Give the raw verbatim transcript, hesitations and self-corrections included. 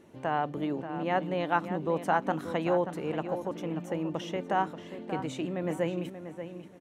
הבריאות. מיד נערכנו בהוצאת הנחיות לקוחות שנמצאים בשטח, כדי שאם הם מזהים